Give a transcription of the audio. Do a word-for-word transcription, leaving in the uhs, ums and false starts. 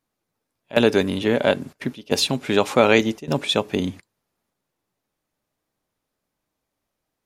Helldonije a une publication plusieurs fois rééditée dans plusieurs pays.